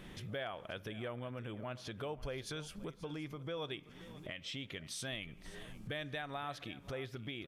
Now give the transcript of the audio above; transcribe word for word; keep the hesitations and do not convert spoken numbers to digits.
Belle as the young woman who wants to go places with believability, and she can sing. Ben Danilowski plays the beat.